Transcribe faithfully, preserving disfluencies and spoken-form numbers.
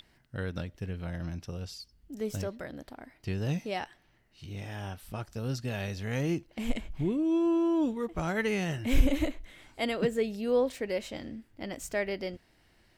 Or like the environmentalists? They like, still burn the tar. Do they? Yeah. Yeah, fuck those guys, right? Woo, we're partying. And it was a Yule tradition, and it started in